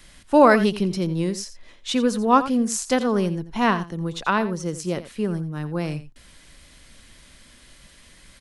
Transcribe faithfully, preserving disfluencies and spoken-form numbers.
For, he continues, she was walking steadily in the path in which I was as yet feeling my way.